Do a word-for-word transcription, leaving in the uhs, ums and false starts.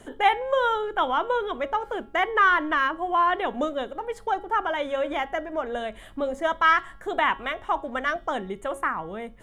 เต้นมึงแต่ว่ามึงอะไม่ต้องตื่นเต้นนานนะเพราะว่าเดี๋ยวมึงอะก็ต้องไปช่วยกูทำอะไรเยอะแยะเต็มไปหมดเลยมึงเชื่อปะคือแบบแม่งพอกูมานั่งเปิดลิสต์เจ้าสาวเว้ย